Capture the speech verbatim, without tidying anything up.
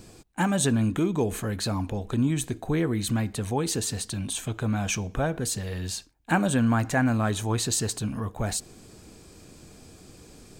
Amazon and Google, for example, can use the queries made to voice assistants for commercial purposes. Amazon might analyze voice assistant requests